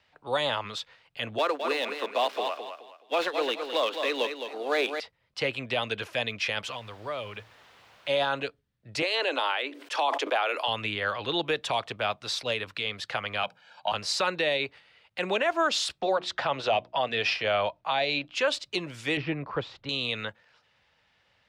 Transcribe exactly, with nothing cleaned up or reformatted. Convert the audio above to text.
Rams, and what a what win, win for Buffalo. Buffalo. Wasn't really Wasn't close. Really close. They looked they great, great taking down the defending champs on the road. And Dan and I talked about it on the air a little bit, talked about the slate of games coming up on Sunday. And whenever sports comes up on this show, I just envision Christine